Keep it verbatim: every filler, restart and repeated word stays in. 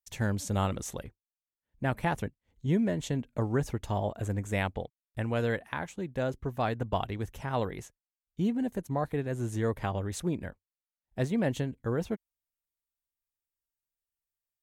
terms synonymously. Now, Catherine, you mentioned erythritol as an example, and whether it actually does provide the body with calories, even if it's marketed as a zero-calorie sweetener. As you mentioned, erythritol